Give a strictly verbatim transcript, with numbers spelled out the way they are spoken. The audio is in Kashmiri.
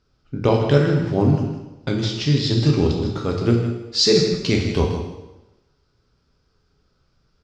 ڈاکٹرن ووٚن أمس چھ زندٕ روزنہٕ خٲطرٕ صرف کینٛہہ دۄہ۔